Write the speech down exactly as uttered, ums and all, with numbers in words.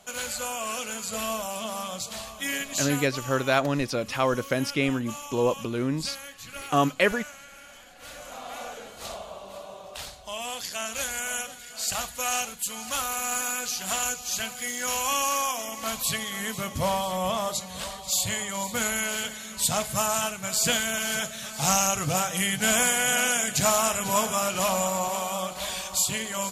I don't know if you guys have heard of that one. It's a tower defense game where you blow up balloons. Um, every...